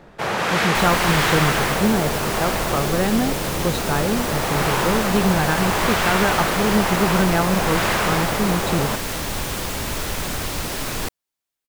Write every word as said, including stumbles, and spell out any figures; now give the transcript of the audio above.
В началото на учебната година ето така, по това време, баща ѝ, Методий, вдигна раница и каза: абсолютно забранява на който това нещо на училище.